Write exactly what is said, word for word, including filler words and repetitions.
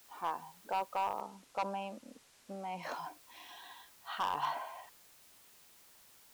ค่ะก็ก็ก็ไม่ไม่ค่ะ